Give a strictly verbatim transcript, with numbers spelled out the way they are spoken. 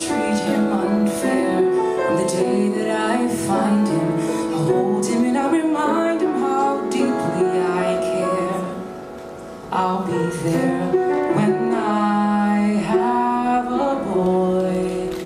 treat him unfair. On the day that I find him, I'll hold him and I'll remind him how deeply I care. I'll be there when I have a boy.